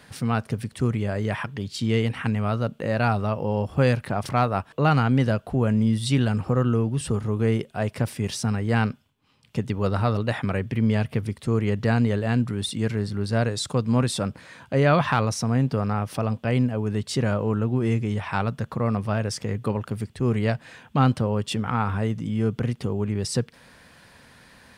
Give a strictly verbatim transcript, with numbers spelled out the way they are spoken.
caafimaadka Victoria ayaa xaqiijiyay in xanibaado dheeraada oo heerka afraad ah lana mida kuwa New Zealand hore loogu soo rogay ay ka fiirsanayaan kadib wada hadal dhexmaray Premierka Victoria Daniel Andrews iyo Ra'iisul Wasaare Scott Morrison ayaa waxaa la sameyn doonaa falanqeyn wada jira oo lagu eegayo xaaladda coronavirus ee gobolka Victoria maanta oo Jimco ahayd iyo berrito waliba Sabti